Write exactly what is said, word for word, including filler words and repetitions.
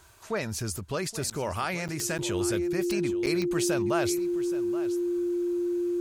Quince is the place to score high-end essentials at fifty to eighty percent less